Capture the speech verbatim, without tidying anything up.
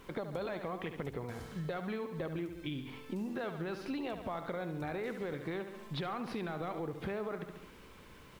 Bell ஐகானை click பண்ணிக்கோங்க. W W இ இந்த ரெஸ்லிங்கை பார்க்குற நிறைய பேருக்கு ஜான் சீனா தான் ஒரு ஃபேவரட்